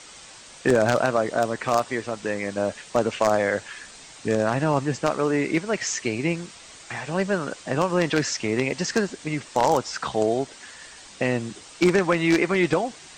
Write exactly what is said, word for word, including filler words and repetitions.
Yeah, have, have like have a coffee or something and uh, by the fire. Yeah, I know. I'm just not really even like skating. I don't even I don't really enjoy skating. It just because when you fall, it's cold, and even when you even when you don't